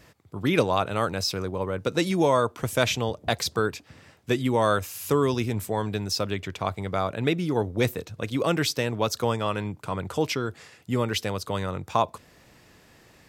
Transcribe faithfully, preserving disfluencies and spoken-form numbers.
read a lot and aren't necessarily well-read, but that you are professional, expert, that you are thoroughly informed in the subject you're talking about, and maybe you're with it. Like you understand what's going on in common culture, you understand what's going on in pop.